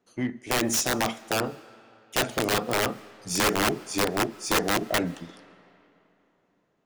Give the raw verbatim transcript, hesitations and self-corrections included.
Rue Plaine Saint-Martin, quatre-vingt-un, zéro zéro zéro Albi